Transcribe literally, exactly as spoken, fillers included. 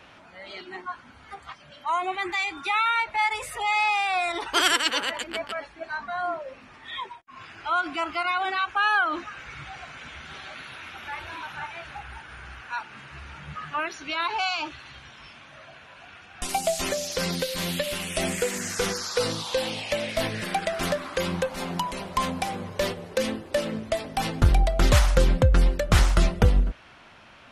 Ayan na. Oh, maman tayo dyan, Ferris wheel! Oh, gargarawan na po! First biyahe!